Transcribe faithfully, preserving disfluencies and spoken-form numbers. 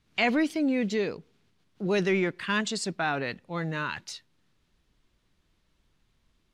Everything you do, whether you're conscious about it or not,